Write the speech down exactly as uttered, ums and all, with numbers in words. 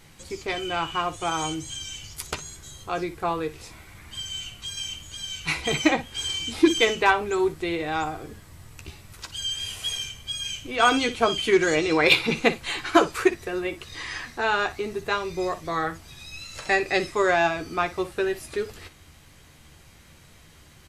You can uh, have, um, how do you call it? You can download the, uh, on your computer anyway. I'll put the link uh, in the down bar, and, and for uh, Michael Phillips too.